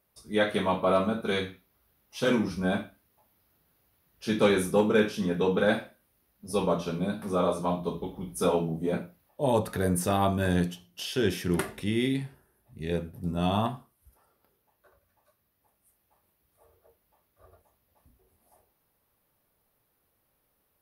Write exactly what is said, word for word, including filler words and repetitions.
jakie ma parametry przeróżne. Czy to jest dobre, czy niedobre? Zobaczymy. Zaraz Wam to pokrótce omówię. Odkręcamy trzy śrubki. Jedna.